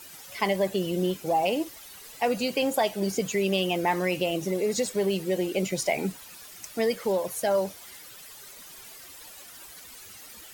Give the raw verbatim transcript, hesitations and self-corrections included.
kind of like a unique way. I would do things like lucid dreaming and memory games, and it was just really, really interesting, really cool. So